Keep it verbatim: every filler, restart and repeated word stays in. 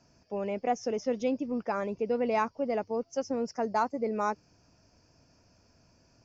pone presso le sorgenti vulcaniche dove le acque della pozza sono scaldate del magma